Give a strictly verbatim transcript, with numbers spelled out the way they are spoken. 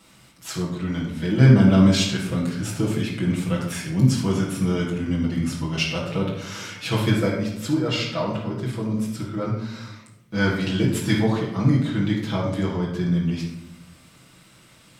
Zur Grünen Welle. Mein Name ist Stefan Christoph, ich bin Fraktionsvorsitzender der Grünen im Regensburger Stadtrat. Ich hoffe, ihr seid nicht zu erstaunt, heute von uns zu hören. Wie letzte Woche angekündigt, haben wir heute nämlich